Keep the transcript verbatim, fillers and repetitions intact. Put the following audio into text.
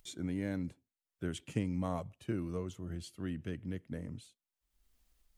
In the end, there's King Mob two. Those were his three big nicknames.